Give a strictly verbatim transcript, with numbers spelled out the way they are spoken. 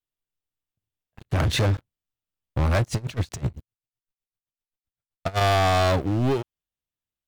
Gotcha. Well, that's interesting. Uh,